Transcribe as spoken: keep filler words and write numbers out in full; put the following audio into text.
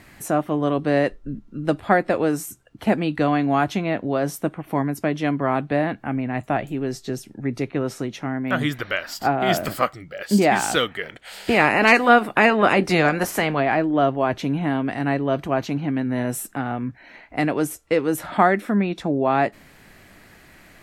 itself a little bit. The part that was kept me going watching it was the performance by Jim Broadbent. I mean, I thought he was just ridiculously charming. Oh, he's the best. Uh, he's the fucking best. Yeah. He's so good. Yeah, and I love, I, I do, I'm the same way. I love watching him, and I loved watching him in this. Um, and it was, it was hard for me to watch